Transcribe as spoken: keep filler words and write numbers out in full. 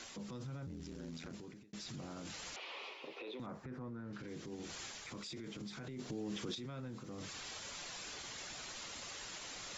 어떤 사람인지는 잘 모르겠지만 대중 앞에서는 그래도 격식을 좀 차리고 조심하는 그런